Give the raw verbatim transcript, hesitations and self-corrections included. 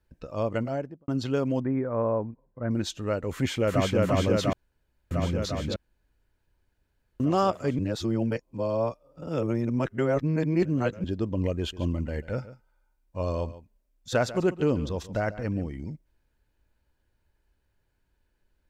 രണ്ടായിരത്തി പതിനഞ്ചില് മോദി പ്രൈം മിനിസ്റ്ററായിട്ട് ഒഫീഷ്യലായിട്ട് ചെയ്തു Bangladesh ഗവൺമെൻറ്റായിട്ട്. So as per the terms of that M O U,